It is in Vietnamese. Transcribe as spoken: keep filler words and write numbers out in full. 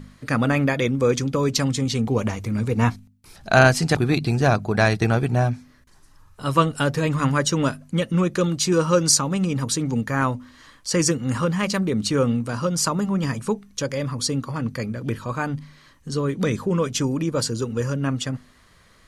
Cảm ơn anh đã đến với chúng tôi trong chương trình của Đài Tiếng Nói Việt Nam. À, xin chào quý vị thính giả của Đài Tiếng Nói Việt Nam. À, vâng, à, thưa anh Hoàng Hoa Trung ạ, nhận nuôi cơm trưa hơn sáu mươi nghìn học sinh vùng cao, xây dựng hơn hai trăm điểm trường và hơn sáu mươi ngôi nhà hạnh phúc cho các em học sinh có hoàn cảnh đặc biệt khó khăn, rồi bảy khu nội trú đi vào sử dụng với hơn năm trăm